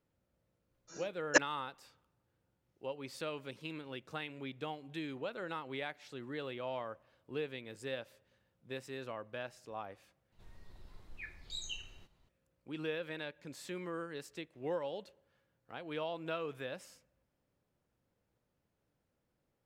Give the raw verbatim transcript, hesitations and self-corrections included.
Whether or not what we so vehemently claim we don't do, whether or not we actually really are living as if this is our best life. We live in a consumeristic world, right? We all know this.